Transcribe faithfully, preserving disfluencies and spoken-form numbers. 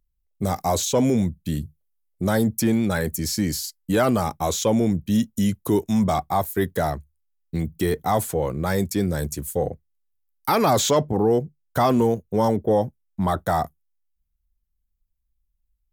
na asọmpi nineteen ninety-six yana asọmpi iko mba Afrịka nke afọ nineteen ninety-four. A na-asọpụrụ Kanu Nwankwo maka